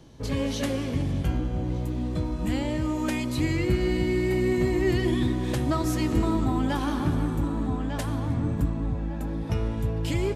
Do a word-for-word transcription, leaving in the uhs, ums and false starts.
Mais où es-tu dans ces moments-là?